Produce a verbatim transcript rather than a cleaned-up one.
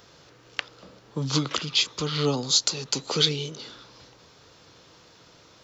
выключи пожалуйста эту хрень